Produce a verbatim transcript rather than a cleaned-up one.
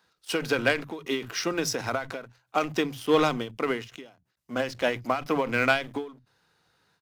Switzerland को एक शून्य से हराकर अंतिम सोलह में प्रवेश किया। मैच का एकमात्र व निर्णायक गोल